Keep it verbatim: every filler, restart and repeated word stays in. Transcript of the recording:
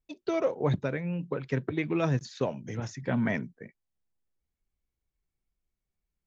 Terminator o estar en cualquier película de zombies, básicamente.